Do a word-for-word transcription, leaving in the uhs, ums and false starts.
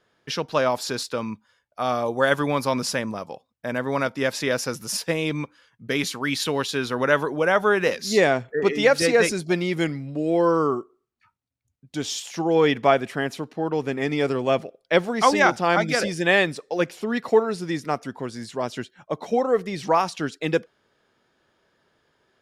official playoff system uh, where everyone's on the same level and everyone at the F C S has the same base resources or whatever, whatever it is. Yeah. But the it, F C S they, they, has been even more destroyed by the transfer portal than any other level. Every oh, single yeah, time the season it. ends, like three quarters of these, not three quarters of these rosters, a quarter of these rosters end up